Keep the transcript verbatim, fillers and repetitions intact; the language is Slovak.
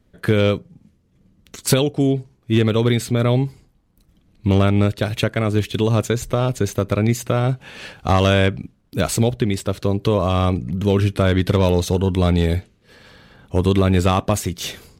K, v celku ideme dobrým smerom, len čaká nás ešte dlhá cesta, cesta trnistá, ale ja som optimista v tomto a dôležitá je vytrvalosť, odhodlanie, odhodlanie zápasiť.